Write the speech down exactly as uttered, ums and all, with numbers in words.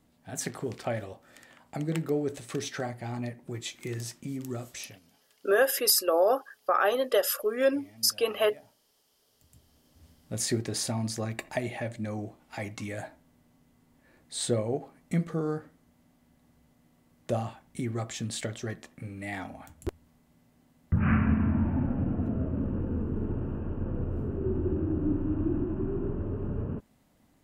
That's a cool title. I'm going to go with the first track on it, which is Eruption. Murphy's Law war eine der frühen and, uh, Skinhead. Yeah. Let's see what this sounds like. I have no idea. So, Emperor, the Eruption starts right now.